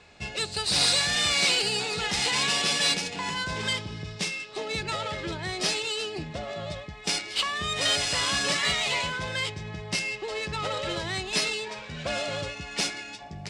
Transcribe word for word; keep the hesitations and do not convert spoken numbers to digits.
It's a shame. Tell me, tell me, who you gonna blame? Tell me, tell me, tell me, who you gonna blame?